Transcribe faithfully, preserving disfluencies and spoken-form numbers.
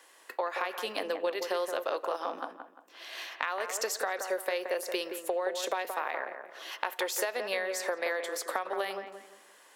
or hiking in the wooded hills of Oklahoma. Alex describes her faith as being forged by fire. After seven years, her marriage was crumbling.